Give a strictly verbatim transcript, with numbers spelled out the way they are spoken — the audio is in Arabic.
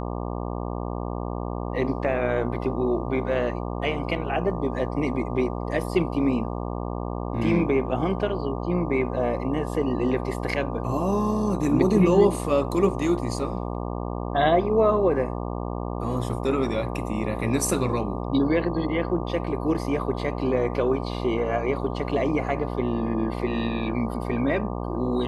انت بتبقوا بيبقى ايا كان العدد بيبقى اتنين، بي- بيتقسم تيمين، تيم امم بيبقى هانترز وتيم بيبقى الناس ال- اللي بتستخبى. اه ده المود اللي هو بتنزل. في كول اوف ديوتي صح؟ ايوه هو ده. اه شفت له فيديوهات كتيرة، كان نفسي اجربه. اللي بياخد ياخد شكل كرسي، ياخد شكل كاوتش، ياخد شكل اي حاجه في ال... في ال... في الماب.